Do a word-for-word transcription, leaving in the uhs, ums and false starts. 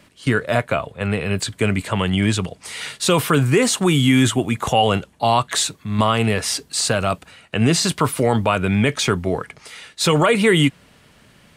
hear echo, and, and it's going to become unusable. So for this, we use what we call an aux minus setup, and this is performed by the mixer board. So right here, you